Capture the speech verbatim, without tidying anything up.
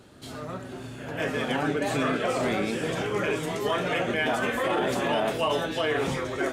And then everybody three, one big match with twelve players or whatever.